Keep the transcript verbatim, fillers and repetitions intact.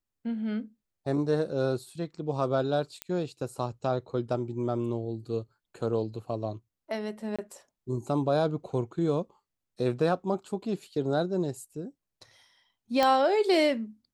Hı hı. Hem de e, sürekli bu haberler çıkıyor ya, işte sahte alkolden bilmem ne oldu, kör oldu falan. Evet, evet. İnsan bayağı bir korkuyor. Evde yapmak çok iyi fikir. Nereden esti? Ya öyle